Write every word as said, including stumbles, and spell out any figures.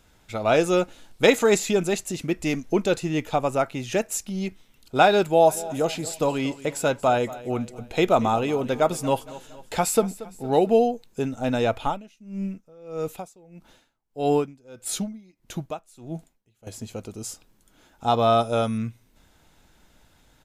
Wave Race vierundsechzig mit dem Untertitel Kawasaki Jetski, Lilith Wars, Yoshi's Story, Excitebike und Paper Mario. Und da gab es noch Custom Robo in einer japanischen äh, Fassung und äh, Tsumi Tubatsu. Ich weiß nicht, was das ist. Aber ähm,